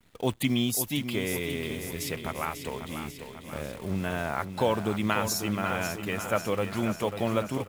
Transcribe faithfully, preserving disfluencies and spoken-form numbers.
ottimisti, che si è parlato di eh, un accordo di massima che è stato raggiunto con la Turchia.